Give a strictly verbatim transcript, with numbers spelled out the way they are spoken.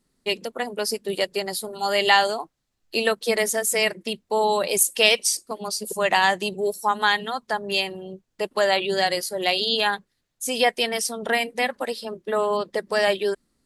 proyecto, por ejemplo, si tú ya tienes un modelado y lo quieres hacer tipo sketch, como si fuera dibujo a mano, también te puede ayudar eso la I A. Si ya tienes un render, por ejemplo, te puede ayudar